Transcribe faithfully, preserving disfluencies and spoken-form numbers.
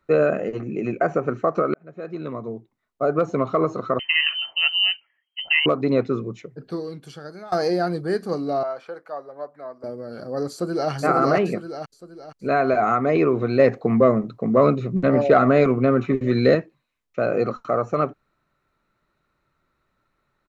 للاسف الفتره اللي احنا فيها دي اللي مضغوط، لغايه بس ما نخلص الخرسانه الدنيا تظبط شويه. انتوا انتوا شغالين على ايه يعني، بيت ولا شركه ولا مبنى ولا ولا استاد الاهلي؟ لا عماير. لا لا عماير وفيلات، كومباوند كومباوند بنعمل فيه عماير وبنعمل فيه فيلات. فالخرسانه